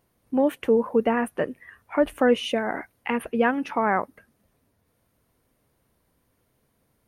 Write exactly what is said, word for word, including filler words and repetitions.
Moved to Hoddesdon, Hertfordshire as a young child.